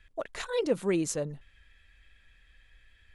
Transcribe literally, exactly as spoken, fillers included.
What kind of reason?